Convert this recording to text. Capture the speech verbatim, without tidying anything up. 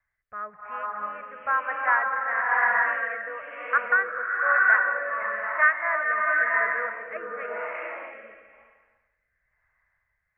ꯄꯥꯎꯆꯦꯒꯤ ꯅꯨꯄꯥ ꯃꯆꯥꯗꯨꯅ ꯆꯦ ꯑꯗꯨ ꯑꯍꯥꯟꯕ ꯐ꯭ꯂꯣꯔꯗ ꯆꯥꯅ ꯂꯪꯁꯤꯟꯕꯗꯨ ꯑꯩꯅ